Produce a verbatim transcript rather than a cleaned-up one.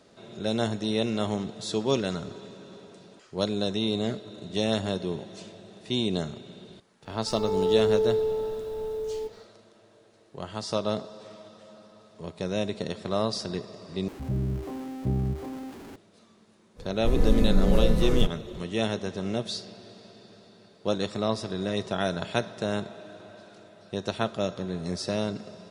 لنهدينهم سبلنا والذين جاهدوا فينا. فحصلت مجاهدة وحصل وكذلك إخلاص ل... فلا بد من الأمرين جميعا، مجاهدة النفس والإخلاص لله تعالى، حتى يتحقق للإنسان